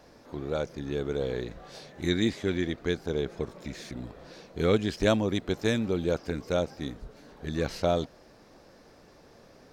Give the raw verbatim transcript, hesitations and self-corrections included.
accusati gli ebrei. Il rischio di ripetere è fortissimo e oggi stiamo ripetendo gli attentati e gli assalti